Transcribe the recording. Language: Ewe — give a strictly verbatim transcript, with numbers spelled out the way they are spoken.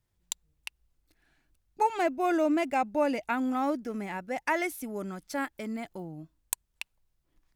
Kpɔmebolo megabɔ le aŋlɔawo dome abe ale si wònɔ tsã ene o.